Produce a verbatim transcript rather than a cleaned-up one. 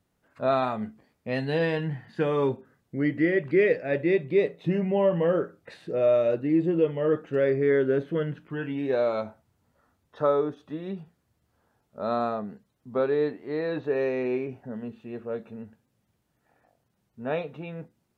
Um, and then, so we did get, I did get two more Mercs. Uh, these are the Mercs right here. This one's pretty, uh, toasty. Um, but it is a, let me see if I can, nineteen